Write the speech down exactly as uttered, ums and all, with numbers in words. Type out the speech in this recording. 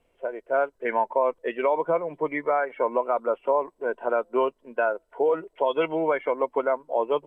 سریعتر پیمانکار اجرا بکنه اون پلی و انشالله قبل از سال تردد در پل صادر بود و انشالله پل هم آزاد